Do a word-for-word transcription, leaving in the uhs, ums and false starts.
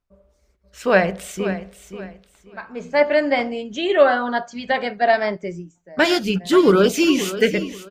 Su Etsy. Ma mi stai prendendo in giro? È un'attività che veramente esiste? Ma io ti giuro, esiste.